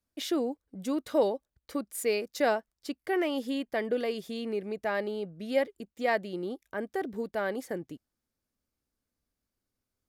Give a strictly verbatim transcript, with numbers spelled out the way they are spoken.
तेषु ज़ुथो, थुत्से च चिक्कणैः तण्डुलैः निर्मितानि बियर् इत्यादीनि अन्तर्भूतानि सन्ति।